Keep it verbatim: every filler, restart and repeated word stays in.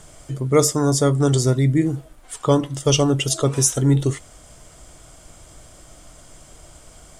I po prostu na zewnątrz zalibi, w kąt utworzony przez kopiec termitów.